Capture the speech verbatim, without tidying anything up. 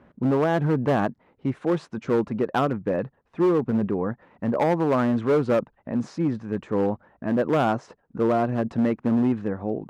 When the lad heard that, he forced the Troll to get out of bed, threw open the door, and all the lions rose up and seized the Troll, and at last the lad had to make them leave their hold.